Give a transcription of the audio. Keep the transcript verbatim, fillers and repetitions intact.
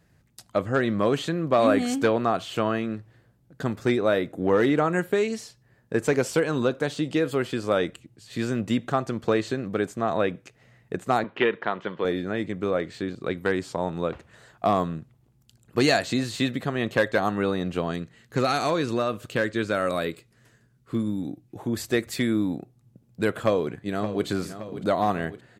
of her emotion, but like mm-hmm. still not showing complete like worried on her face. It's like a certain look that she gives where she's like she's in deep contemplation, but it's not like it's not good contemplation. You know, you can be like she's like very solemn look. Um, but yeah, she's she's becoming a character I'm really enjoying because I always love characters that are like who who stick to their code, you know, code, which is you know, their honor.